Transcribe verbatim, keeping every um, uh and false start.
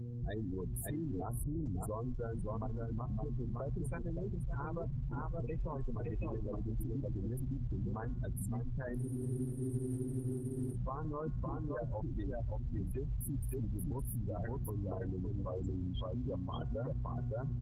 ein ein Lassen, sondern sondern man macht den Beispiel nicht, aber aber ich heute mal die mein als mein keine waren Leute waren Leute auf der auf den siebzigsten Geburtstag von meinem meinem Schwiegervater Vater